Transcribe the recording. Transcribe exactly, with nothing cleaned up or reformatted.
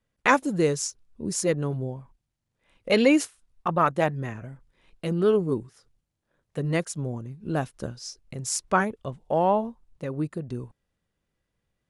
After this, we said no more, at least about that matter, and little Ruth, the next morning, left us in spite of all that we could do.